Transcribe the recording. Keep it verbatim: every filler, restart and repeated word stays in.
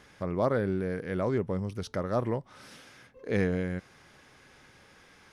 salvar el, el audio, podemos descargarlo. Eh,